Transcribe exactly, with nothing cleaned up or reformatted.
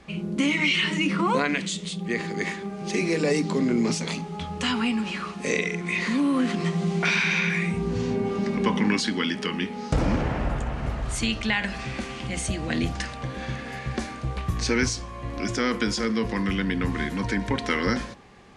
¿De veras, hijo? No, no, ch, ch, vieja, vieja. Síguela ahí con el masajito. Está bueno, hijo. Eh, vieja. Uy, ay. ¿A poco no es igualito a mí? Sí, claro. Es igualito. ¿Sabes? Estaba pensando ponerle mi nombre. No te importa, ¿verdad?